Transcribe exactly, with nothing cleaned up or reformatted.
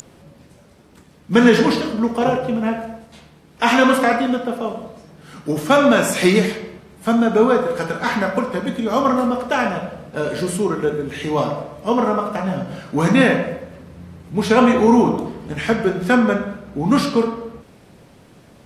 ما نجموش نقبلوا قرار كيما هذا. احنا مستعدين للتفاوض وفما صحيح فما بوادر، خاطر احنا قلتها بكري عمرنا ما قطعنا جسور الحوار، عمرنا ما قطعناها. وهنا مش رمي قرود، نحب نثمن ونشكر